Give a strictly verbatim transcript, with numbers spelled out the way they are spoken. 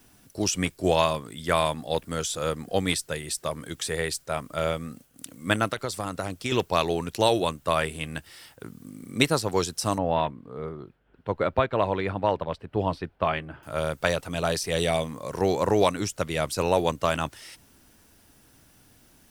Kusmikua ja olet myös ö, omistajista yksi heistä. Ö, mennään takaisin vähän tähän kilpailuun nyt lauantaihin. Mitä sä voisit sanoa? Paikalla oli ihan valtavasti tuhansittain päijäthämeläisiä ja ru- ruoan ystäviä siellä lauantaina.